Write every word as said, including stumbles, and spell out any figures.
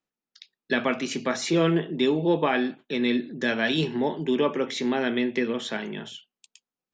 La participación de Hugo Ball en el dadaísmo duró aproximadamente dos años.